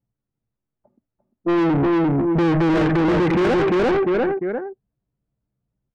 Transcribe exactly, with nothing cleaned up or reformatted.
¿De qué hora? ¿Qué hora? ¿Qué hora?